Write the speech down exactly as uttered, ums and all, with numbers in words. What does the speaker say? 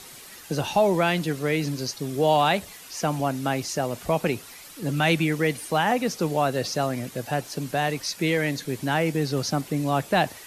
There's a whole range of reasons as to why someone may sell a property. There may be a red flag as to why they're selling it. They've had some bad experience with neighbours or something like that.